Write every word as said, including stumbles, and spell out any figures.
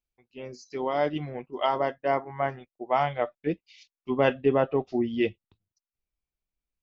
Omugenzi tewaali muntu abadde abumanyi kubanga ffe tubadde bato ku ye.